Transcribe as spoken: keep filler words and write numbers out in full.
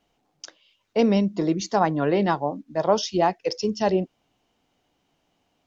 Hemen, telebista baino lehenago, Berroziak ertzaintzaren